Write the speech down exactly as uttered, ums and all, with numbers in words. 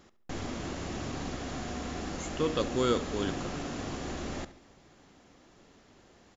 что такое олько